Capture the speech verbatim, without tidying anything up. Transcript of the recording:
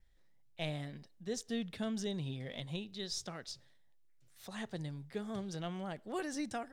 And this dude comes in here, and he just starts flapping them gums, and I'm like, what is he talking